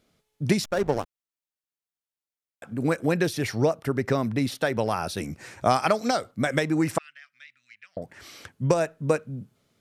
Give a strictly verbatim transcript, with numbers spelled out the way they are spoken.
destabilized. When, when does this rupture become destabilizing? Uh, I don't know. Maybe we find out, maybe we don't. But, but